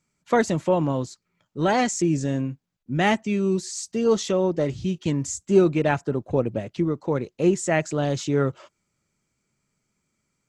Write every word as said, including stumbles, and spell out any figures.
first and foremost, last season, Matthews still showed that he can still get after the quarterback. He recorded eight sacks last year,